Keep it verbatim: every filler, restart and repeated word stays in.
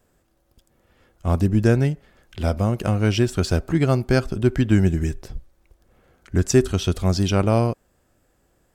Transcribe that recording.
En début d'année, la banque enregistre sa plus grande perte depuis deux mille huit. Le titre se transige alors